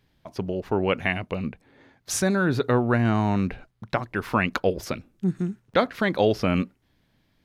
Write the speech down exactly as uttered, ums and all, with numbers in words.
responsible for what happened centers around Doctor Frank Olson. Mm-hmm. Doctor Frank Olson